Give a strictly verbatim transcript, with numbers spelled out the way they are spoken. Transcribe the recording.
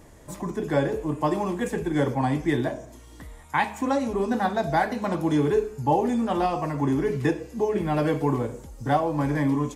கொடுத்துருக்காரு. ஒரு பதிமூணு விக்கெட்ஸ் எடுத்திருக்காரு போன ஐபிஎல்ல. ஆக்சுவலாக இவர் வந்து நல்லா பேட்டிங் பண்ணக்கூடியவர், பவுலிங்கும் நல்லா பண்ணக்கூடியவர், டெத் பவுலிங் நல்லாவே போடுவார். பிராவோ மாதிரி தான் இவரும்